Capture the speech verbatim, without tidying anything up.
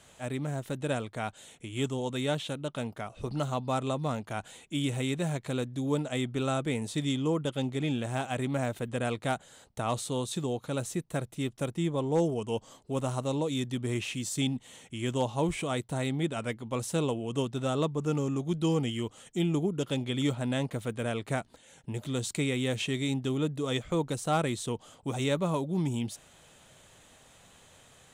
arrimaha federaalka iyadoo odayaasha dhaqanka xubnaha baarlamaanka iyo hay'adaha kala duwan ay bilaabeen sidii loo dhaqangelin lahaa arrimaha federaalka taasoo sidoo kale si tartiib tartiiba loo wado wada hadallo iyo dib heshiisiin iyadoo hawshu ay tahay mid adag balse la wado dadaalo badan oo lagu doonayo in lagu dhaqangeliyo hanaanka federaalka Nicholas Kay ayaa sheegay in dawladdu ay xoogga saarayso waxyaabaha ugu muhiimsan